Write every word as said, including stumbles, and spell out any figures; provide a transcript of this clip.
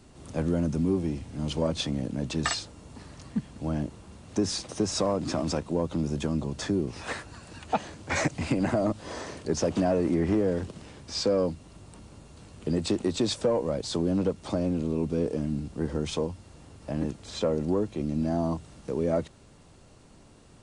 I'd rented the movie, and I was watching it, and I just went, this, this song sounds like Welcome to the Jungle, too. You know? It's like, now that you're here. So, and it, ju it just felt right. So we ended up playing it a little bit in rehearsal, and it started working, and now that we act